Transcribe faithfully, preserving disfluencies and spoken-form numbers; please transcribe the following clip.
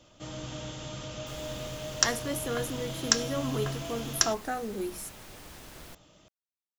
As pessoas me utilizam muito quando falta luz.